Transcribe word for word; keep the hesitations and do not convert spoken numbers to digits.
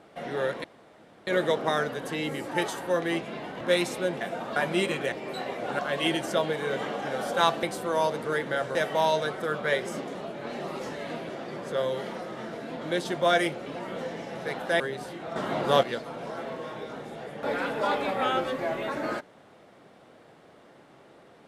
You were an integral part of the team. You pitched for me, baseman. I needed it. I needed somebody to you know, stop. Thanks for all the great members. That ball at third base. So, miss you, buddy. Big thanks. Love you.